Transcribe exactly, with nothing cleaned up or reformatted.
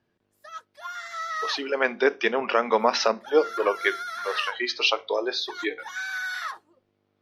Posiblemente tiene un rango más amplio de lo que los registros actuales sugieren.